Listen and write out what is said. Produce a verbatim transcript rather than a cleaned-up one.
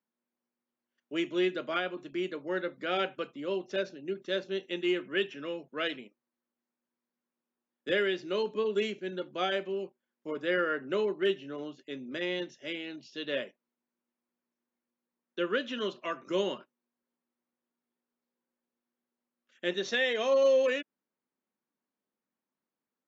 We believe the Bible to be the Word of God, but the Old Testament, New Testament in the original writing. There is no belief in the Bible, for there are no originals in man's hands today. The originals are gone. And to say, oh, it